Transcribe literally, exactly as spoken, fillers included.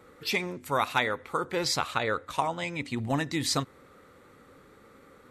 searching for a higher purpose, a higher calling, if you want to do something